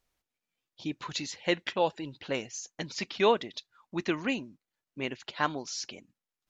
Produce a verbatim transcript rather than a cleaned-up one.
He put his headcloth in place and secured it with a ring made of camel's skin.